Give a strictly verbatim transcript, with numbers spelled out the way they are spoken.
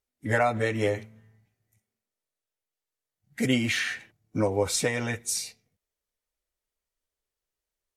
Graber je Križ Novoselec,